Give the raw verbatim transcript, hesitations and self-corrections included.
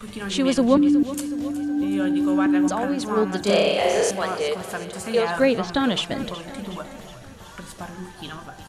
She was a woman who always ruled the day as a splendid, it was great astonishment.